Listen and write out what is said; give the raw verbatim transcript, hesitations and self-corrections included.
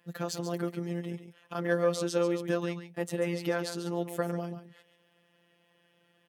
The Custom Lego community. I'm your host as always, Billy, and today's guest is an old friend of mine.